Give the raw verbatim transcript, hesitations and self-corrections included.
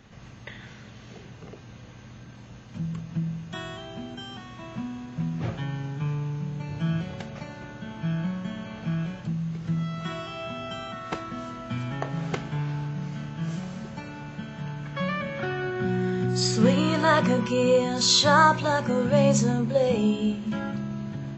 Sweet like a gear, sharp like a razor blade.